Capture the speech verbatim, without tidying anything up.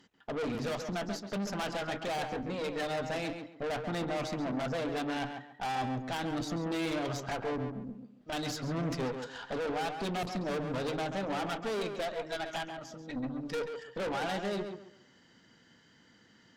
अब हिजो अस्तिमा पनि समाचारमा के आएको थियो भने एकजना चाहिँ एउटा कुनै नर्सिङ होममा चाहिँ एकजना कान नसुन्ने अवस्थाको मानिस हुनुहुन्थ्यो र उहाँ त्यो नर्सिङ होम भरिमा चाहिँ उहाँ मात्रै एकजना कान नसुन्ने हुनुहुन्थ्यो र उहाँलाई चाहिँ